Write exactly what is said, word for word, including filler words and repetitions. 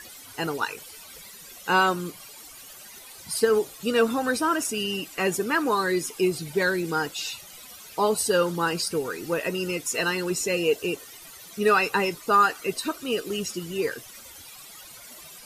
and a life. Um, so, you know, Homer's Odyssey as a memoir is, is very much also my story. What I mean, it's, and I always say it, it, you know, I, I had thought, it took me at least a year